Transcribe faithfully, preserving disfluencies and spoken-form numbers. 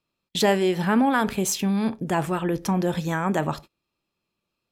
J'avais vraiment l'impression d'avoir le temps de rien, d'avoir